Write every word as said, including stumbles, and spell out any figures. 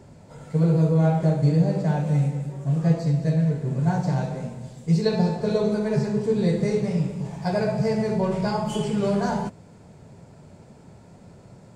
केवल भगवान का विरह चाहते हैं, उनका चिंतन में डूबना चाहते हैं। इसलिए भक्त लोग तो मेरे से कुछ लेते ही नहीं। अगर थे मैं बोलता हूँ कुछ लो ना,